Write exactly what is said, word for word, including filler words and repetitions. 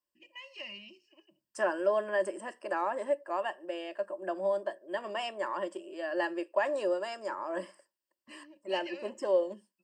Cái gì? Chuẩn luôn là chị thích cái đó, chị thích có bạn bè, có cộng đồng hôn tận nếu mà mấy em nhỏ thì chị, ờ, làm việc quá nhiều với mấy em nhỏ rồi. Chị làm việc trên trường.